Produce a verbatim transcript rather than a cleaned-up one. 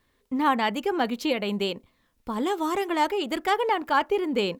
நான் அதிக மகிழ்ச்சியடைந்தேன். பல வாரங்களாக இதற்காக நான் காத்திருந்தேன்.